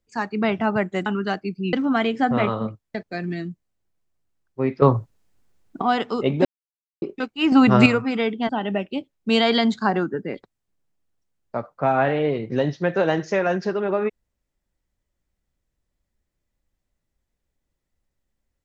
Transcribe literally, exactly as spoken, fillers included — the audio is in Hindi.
साथ ही बैठा करते थे, अनु जाती थी सिर्फ हमारे एक साथ बैठने हाँ के चक्कर में। वही तो। और उ- एकदम। क्योंकि जीरो हाँ पीरियड के सारे बैठ के मेरा ही लंच खा रहे होते थे। सबका, अरे लंच में तो लंच से लंच से तो मेरे को भी